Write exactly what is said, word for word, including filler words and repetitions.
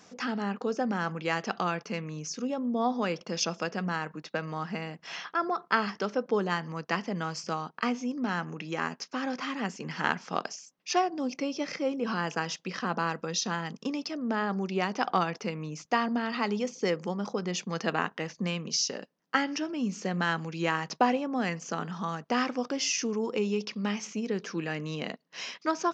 تمرکز مأموریت آرتمیس روی ماه و اکتشافات مربوط به ماهه، اما اهداف بلند مدت ناسا از این مأموریت فراتر از این حرف هاست. شاید نکته‌ای که خیلی ها ازش بیخبر باشن اینه که مأموریت آرتمیس در مرحله سوم خودش متوقف نمیشه. انجام این سه مأموریت برای ما انسان‌ها در واقع شروع یک مسیر طولانیه. ناسا